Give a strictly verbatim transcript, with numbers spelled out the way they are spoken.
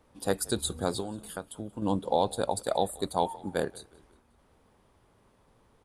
Texte zu Personen, Kreaturen und Orte aus der aufgetauchten Welt.